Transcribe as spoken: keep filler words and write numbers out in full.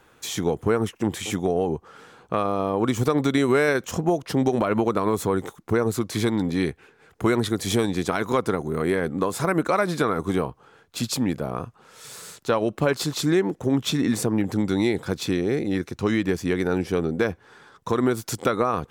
드시고 보양식 좀 드시고 아, 우리 조상들이 왜 초복, 중복, 말복을 나눠서 이렇게 보양식 드셨는지 보양식을 드셨는지 알 것 같더라고요. 예, 너 사람이 깔아지잖아요, 그죠? 지칩니다. 자, 오팔칠칠 님, 공칠일삼 님 등등이 같이 이렇게 더위에 대해서 이야기 나누셨는데 걸으면서 듣다가